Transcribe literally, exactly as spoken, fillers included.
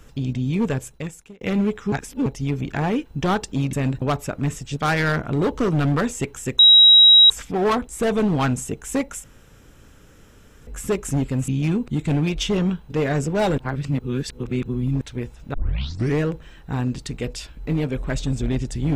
E D U. That's S K N recruit dot U V I dot E D U. Send WhatsApp messages via a local number six six four seven one six six six. You can see you. You can reach him there as well. And Harvest will be with the Braille and to get any other questions related to you.